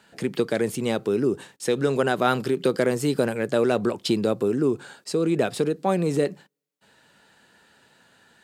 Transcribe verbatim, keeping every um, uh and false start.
cryptocurrency ni apa dulu. Sebelum kau nak faham cryptocurrency, kau nak kena tahulah blockchain tu apa dulu. So read up. So the point is that